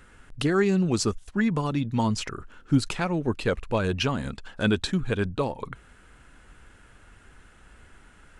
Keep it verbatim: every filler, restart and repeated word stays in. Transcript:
Geryon was a three-bodied monster whose cattle were kept by a giant and a two-headed dog.